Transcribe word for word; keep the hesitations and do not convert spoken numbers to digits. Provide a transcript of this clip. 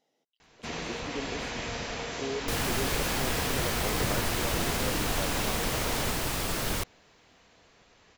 besichtigen ist. Und wir sind erstmal in der Pause